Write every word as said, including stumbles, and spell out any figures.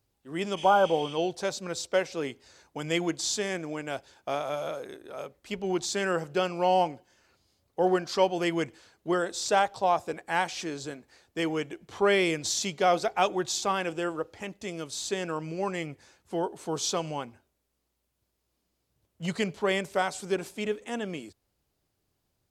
You read in the Bible, in the Old Testament especially, when they would sin, when uh, uh, uh, people would sin or have done wrong, or were in trouble, they would wear sackcloth and ashes, and they would pray and seek God's outward sign of their repenting of sin or mourning for, for someone. You can pray and fast for the defeat of enemies.